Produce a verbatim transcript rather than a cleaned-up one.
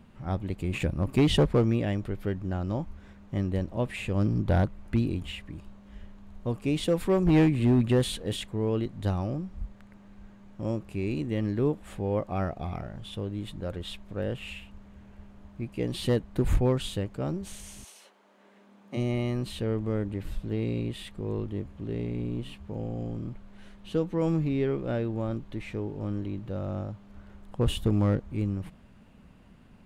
application. Okay, so for me, I'm preferred nano, and then option.php. Okay, so from here you just uh, scroll it down. Okay, then look for R R. So this is the refresh. You can set to four seconds, and server display, school display, phone. So from here I want to show only the customer info.